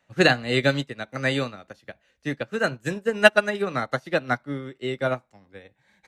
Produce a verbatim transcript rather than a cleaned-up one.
普段映画見て泣かないような私が、というか普段全然泣かないような私が泣く映画だったので